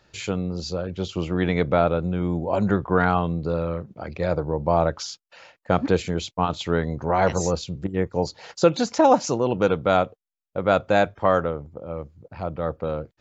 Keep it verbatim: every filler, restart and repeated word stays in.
I just was reading about a new underground, uh, I gather, robotics competition you're sponsoring, driverless yes. vehicles. So just tell us a little bit about about that part of, of how DARPA